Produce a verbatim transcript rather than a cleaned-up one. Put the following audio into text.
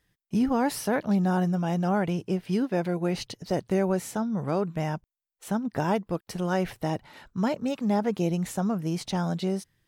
You are certainly not in the minority if you've ever wished that there was some roadmap, some guidebook to life that might make navigating some of these challenges